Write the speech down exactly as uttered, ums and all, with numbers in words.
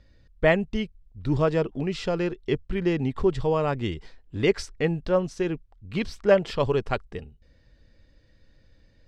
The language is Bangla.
প্যান্টিক দুহাজার উনিশ সালের এপ্রিলে নিখোঁজ হওয়ার আগে লেকস এন্ট্রান্সের গিপসল্যান্ড শহরে থাকতেন।